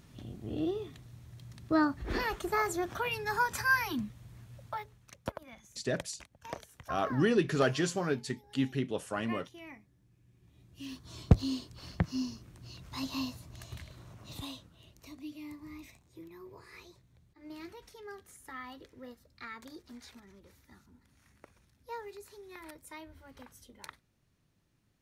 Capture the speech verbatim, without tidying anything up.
Maybe. Well, huh, because I was recording the whole time. What? Give me this. Steps? Uh, really, because I just wanted to give people a framework. Here. Bye, guys. If I don't make it alive, you know why. Amanda came outside with Abby, and she wanted me to film. Yeah, we're just hanging out outside before it gets too dark.